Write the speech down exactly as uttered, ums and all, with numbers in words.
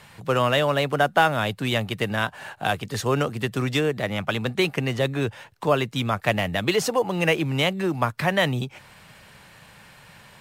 kepada orang lain, orang lain pun datang. Ha, itu yang kita nak, uh, kita seronok, kita teruja. Dan yang paling penting, kena jaga kualiti makanan. Dan bila sebut mengenai meniaga makanan ni,